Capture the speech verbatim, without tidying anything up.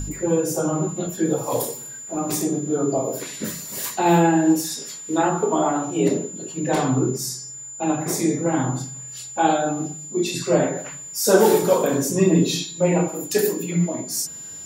because um, I'm looking up through the hole and I'm seeing the blue above. And now I put my eye here, looking downwards, and I can see the ground, um, which is great. So what we've got then is an image made up of different viewpoints.